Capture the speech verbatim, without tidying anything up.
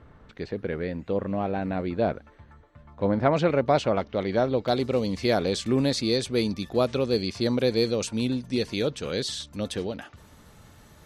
que se prevé en torno a la Navidad. Comenzamos el repaso a la actualidad local y provincial. Es lunes y es veinticuatro de diciembre de dos mil dieciocho. Es Nochebuena.